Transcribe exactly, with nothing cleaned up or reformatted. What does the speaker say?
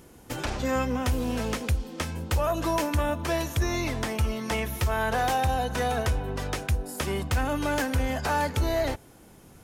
Jamani, wangu mapenzi ni faraja, sitamani aje.